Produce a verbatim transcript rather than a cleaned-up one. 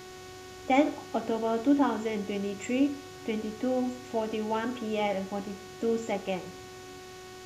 ten October two thousand twenty three twenty two forty one P M and forty two second